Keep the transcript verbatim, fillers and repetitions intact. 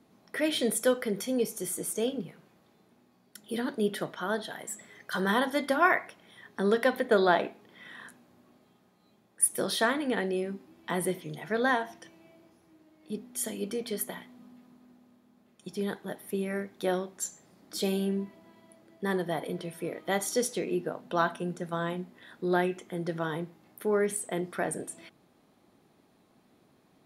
Creation still continues to sustain you. You don't need to apologize. Come out of the dark and look up at the light, still shining on you as if you never left. You, so you do just that. You do not let fear, guilt, shame, none of that interfere. That's just your ego blocking divine light and divine force and presence.